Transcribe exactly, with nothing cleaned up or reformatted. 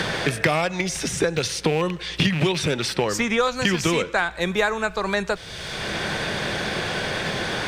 If God needs to send a storm, He will send a storm. Si Dios necesita enviar una tormenta,